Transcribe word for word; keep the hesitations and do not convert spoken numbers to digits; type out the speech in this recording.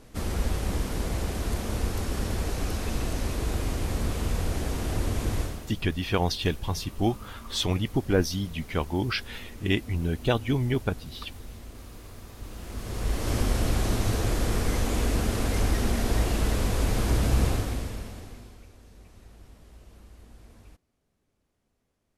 Les diagnostics différentiels principaux sont l'hypoplasie du cœur gauche et une cardiomyopathie.